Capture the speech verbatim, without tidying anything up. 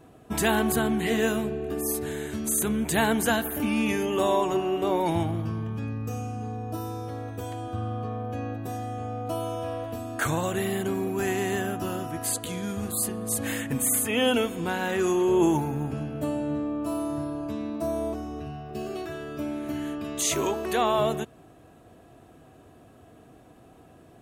Sometimes I'm helpless, sometimes I feel all alone. Caught in a web of excuses and sin of my own. Choked all the